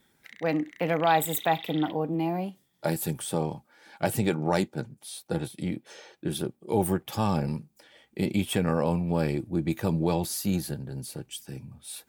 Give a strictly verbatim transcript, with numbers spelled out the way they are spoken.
when it arises back in the ordinary? I think so. I think it ripens. That is, you, there's a, over time, each in our own way, we become well seasoned in such things.